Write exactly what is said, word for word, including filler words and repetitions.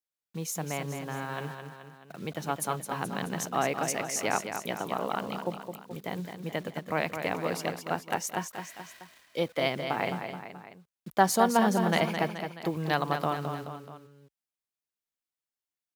missä mennään, mitä sä oot saanut tähän mennessä aikaiseksi ja, ja, ja tavallaan niin kuin, miten, miten tätä projektia voisi jatkaa tästä eteenpäin. Tässä on vähän semmoinen ehkä tunnelmaton